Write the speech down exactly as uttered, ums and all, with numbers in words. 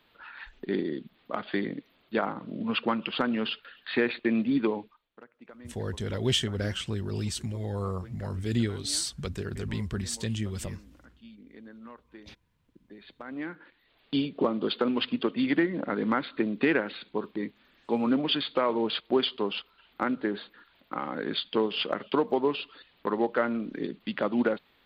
Eh, hace ya unos cuantos años se ha extendido forward to it. I wish it would actually release more more videos, but they're they're being pretty stingy with them. Aquí en el norte de España, y cuando está el mosquito tigre, además te enteras, porque como no hemos estado expuestos antes a estos artrópodos, provocan eh, picaduras